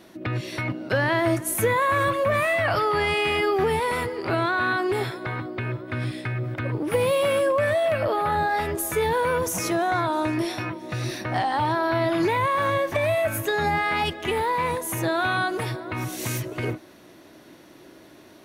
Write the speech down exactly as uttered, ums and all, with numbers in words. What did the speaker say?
But somewhere we went wrong. We were once so strong. Our love is like a song.